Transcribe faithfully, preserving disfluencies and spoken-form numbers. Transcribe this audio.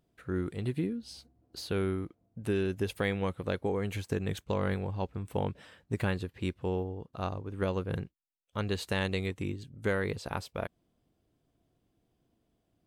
through interviews. So the this framework of like what we're interested in exploring will help inform the kinds of people uh, with relevant understanding of these various aspects.